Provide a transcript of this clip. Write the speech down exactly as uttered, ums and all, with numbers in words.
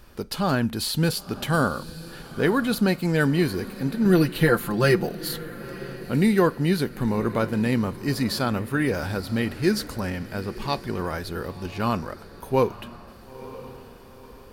The Time dismissed the term. They were just making their music and didn't really care for labels. A New York music promoter by the name of Izzy Sanabria has made his claim as a popularizer of the genre. Quote,